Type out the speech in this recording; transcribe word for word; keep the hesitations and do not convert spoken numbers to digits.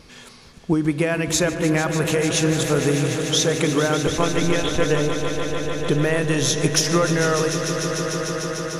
We began accepting applications for the second round of funding yesterday. Demand is extraordinarily